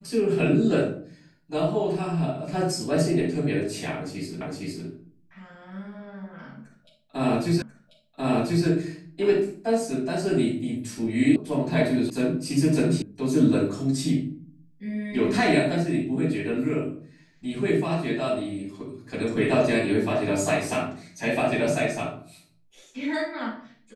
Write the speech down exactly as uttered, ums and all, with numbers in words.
就很冷，然后它还它紫外线也特别的强，其实其实啊，啊，就是啊，就是因为但是但是你你处于状态，就是整其实整体都是冷空气，有太阳，但是你不会觉得热，你会发觉到你回可能回到家你会发觉到晒伤，才发觉到晒伤。天呐，